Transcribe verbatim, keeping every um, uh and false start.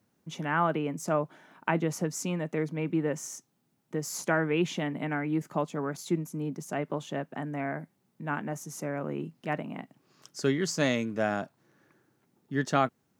intentionality. And so I just have seen that there's maybe this this starvation in our youth culture where students need discipleship and they're not necessarily getting it. So you're saying that you're talking